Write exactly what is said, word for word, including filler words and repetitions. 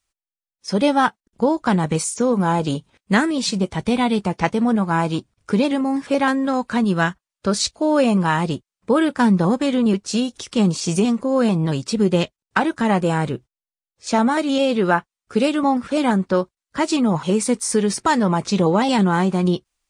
それは豪華な別荘があり、難石で建てられた建物があり、クレルモンフェランの丘には都市公園があり、ボルカン・ドーベルニュ地域圏自然公園の一部であるからである。シャマリエールはクレルモンフェランとカジノを併設するスパの町ロワイアの間に